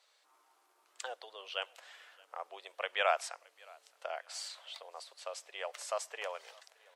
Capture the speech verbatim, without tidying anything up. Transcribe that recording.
Оттуда уже будем пробираться. Так, что у нас тут со, стрел, со стрелами?